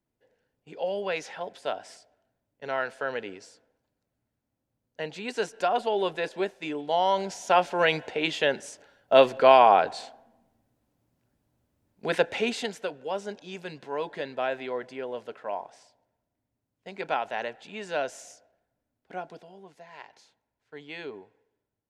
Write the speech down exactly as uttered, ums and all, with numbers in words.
He always helps us in our infirmities. And Jesus does all of this with the long-suffering patience of God, with a patience that wasn't even broken by the ordeal of the cross. Think about that. If Jesus put up with all of that for you,